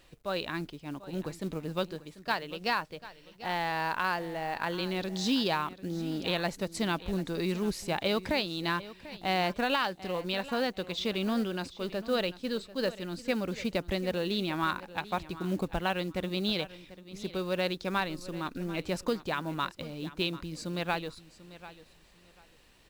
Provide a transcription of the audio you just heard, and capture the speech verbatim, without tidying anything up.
e poi anche che hanno comunque sempre un risvolto fiscale legate eh, al, all'energia mh, e alla situazione appunto in Russia e Ucraina. Eh, tra l'altro mi era stato detto che c'era in onda un ascoltatore, chiedo scusa se non siamo riusciti a prendere la linea, ma a farti comunque parlare o intervenire, se poi vorrei richiamare, insomma mh, ti ascoltiamo, ma eh, i tempi insomma in radio